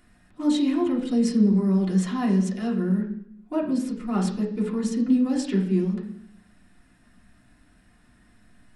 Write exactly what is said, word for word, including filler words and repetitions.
While she held her place in the world as high as ever, what was the prospect before Sydney Westerfield?